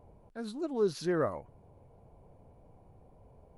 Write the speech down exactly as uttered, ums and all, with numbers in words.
as little as zero.